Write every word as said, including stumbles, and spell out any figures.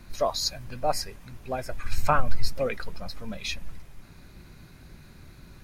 "Thros" and "Debussy" implies a profound historical transformation.